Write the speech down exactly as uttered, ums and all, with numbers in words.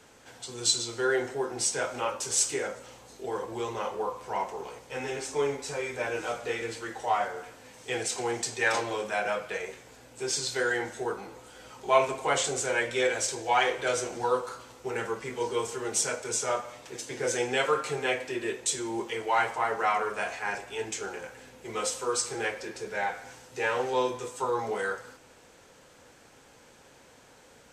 So this is a very important step not to skip, or it will not work properly. And then it's going to tell you that an update is required, and it's going to download that update. This is very important. A lot of the questions that I get as to why it doesn't work whenever people go through and set this up, it's because they never connected it to a Wi-Fi router that had internet. You must first connect it to that, download the firmware,